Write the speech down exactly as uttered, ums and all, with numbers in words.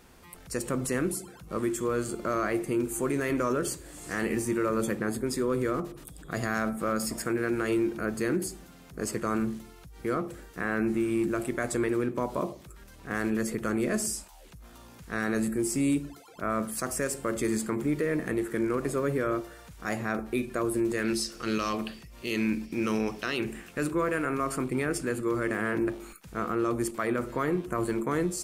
chest of gems, uh, which was uh, I think forty-nine dollars, and it's zero dollars right now. As you can see over here, I have uh, six hundred nine uh, gems. Let's hit on here, and the lucky patcher menu will pop up, and let's hit on yes. And as you can see, uh, success, purchase is completed. And if you can notice over here, I have eight thousand gems unlocked in no time. Let's go ahead and unlock something else. Let's go ahead and uh, unlock this pile of coin, one thousand coins.